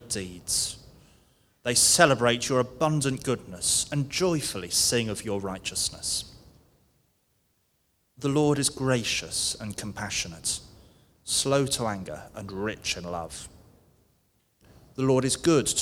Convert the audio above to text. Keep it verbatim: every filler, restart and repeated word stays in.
deeds. They celebrate your abundant goodness and joyfully sing of your righteousness. The Lord is gracious and compassionate, slow to anger and rich in love. The Lord is good